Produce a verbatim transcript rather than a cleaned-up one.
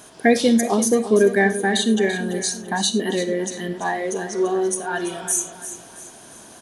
Perkins also photographed fashion journalists, fashion editors, and buyers as well as the audience.